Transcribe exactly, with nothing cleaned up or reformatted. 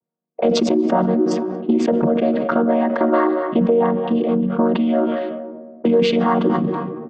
Exiting province, he supported Kobayakama Hideaki in Horyō, Yoshiharu.